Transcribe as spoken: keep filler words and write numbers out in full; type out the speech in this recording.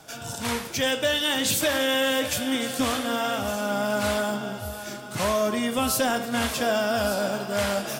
خوب که بهش فکر میکنم کاری واسد نکردم